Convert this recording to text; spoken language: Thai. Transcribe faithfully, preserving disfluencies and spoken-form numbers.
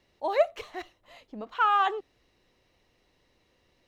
โอ๊ยหิมพานต์